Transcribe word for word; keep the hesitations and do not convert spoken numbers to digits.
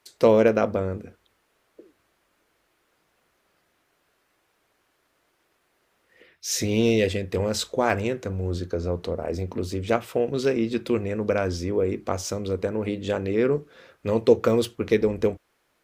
História da banda. Sim, a gente tem umas quarenta músicas autorais. Inclusive, já fomos aí de turnê no Brasil aí, passamos até no Rio de Janeiro. Não tocamos porque não tem um